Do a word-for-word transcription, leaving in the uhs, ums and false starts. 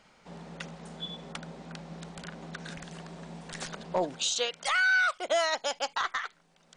Oh shit!